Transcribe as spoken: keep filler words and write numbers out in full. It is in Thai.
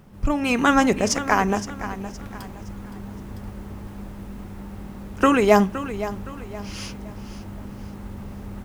พรุ่งนี้มันวันหยุดราชการนะรู้หรือยังรู้หรือยังรู้หรือยัง